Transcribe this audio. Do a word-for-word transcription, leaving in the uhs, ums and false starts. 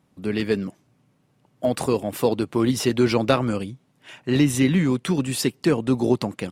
de l'événement. Entre renforts de police et de gendarmerie, les élus autour du secteur de Grostenquin